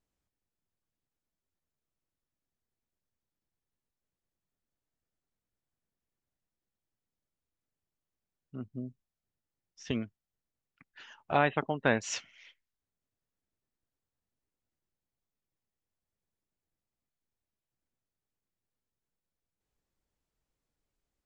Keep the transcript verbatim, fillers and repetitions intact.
Uhum. Sim. Ah, isso acontece.